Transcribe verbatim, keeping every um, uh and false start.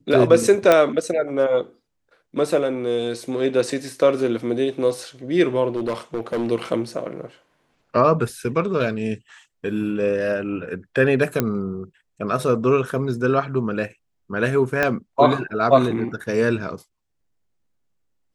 لا بس انت مثلا، مثلا اسمه ايه ده، سيتي ستارز اللي في مدينة نصر كبير برضه، ضخم، وكام دور، خمسة ولا مش؟ اه بس برضه يعني ال- ال- التاني ده كان كان اصلا الدور الخامس ده لوحده ملاهي، ملاهي وفيها كل ضخم الالعاب اللي ضخم. تتخيلها اصلا.